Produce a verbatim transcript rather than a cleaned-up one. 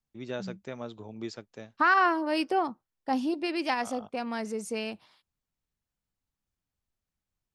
भी जा सकते हैं, मस्त घूम भी सकते हैं। हाँ वही तो, कहीं पे भी जा हाँ। सकते हैं मजे से।